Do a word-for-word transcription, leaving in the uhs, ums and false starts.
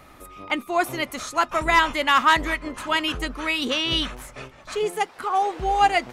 and forcing it to schlep around in one hundred twenty degree heat. She's a cold water